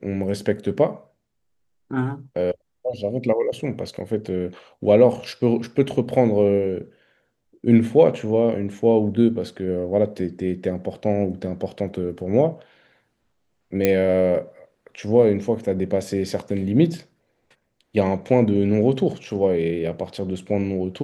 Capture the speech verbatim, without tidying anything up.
on me respecte pas, Mhm. euh, moi, j'arrête la relation parce qu'en fait, euh, ou alors je peux, je peux te reprendre euh, une fois, tu vois, une fois ou deux parce que euh, voilà, t'es, t'es, t'es important ou t'es importante euh, pour moi. Mais euh, tu vois, une fois que tu as dépassé certaines limites, il y a un point de non-retour, tu vois, et à partir de ce point de non-retour,